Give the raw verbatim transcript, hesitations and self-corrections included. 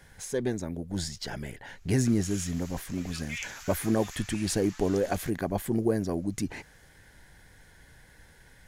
sebenza ngokuzijamela ngezinye zezinto abafuna ukuzenza bafuna ukuthuthukisa ibhola eAfrika bafuna ukwenza ukuthi